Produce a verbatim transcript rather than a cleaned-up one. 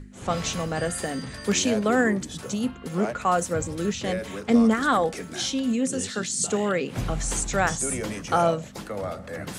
functional medicine, where she learned deep root cause resolution, and now she uses her story of stress, of